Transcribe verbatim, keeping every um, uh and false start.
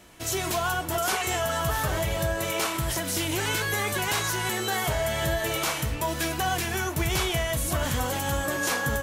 지워버려 잠시 힘들겠지만 모두 너를 위해서